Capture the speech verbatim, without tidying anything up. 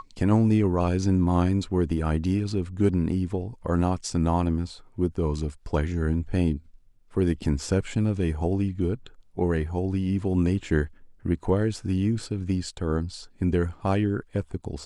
can only arise in minds where the ideas of good and evil are not synonymous with those of pleasure and pain. For the conception of a wholly good or a wholly evil nature requires the use of these terms in their higher ethical